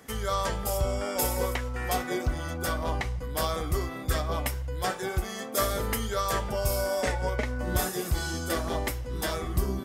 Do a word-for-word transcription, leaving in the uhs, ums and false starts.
Mi amor, Margarita, Malunda, Margarita, mi amor, Margarita, Malunda.